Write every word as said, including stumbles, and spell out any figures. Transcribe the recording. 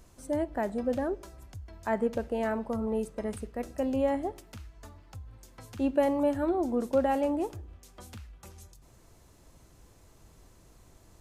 है काजू बादाम, आधे पके आम को हमने इस तरह से कट कर लिया है। टी पैन में हम गुड़ को डालेंगे।